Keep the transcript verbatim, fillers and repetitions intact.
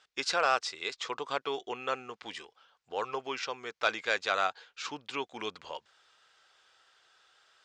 এছাড়া আছে ছোটখাটো অন্যান্য পুজো, বর্ণবৈষম্যের তালিকায় যারা শূদ্র কুলোদ্ভব।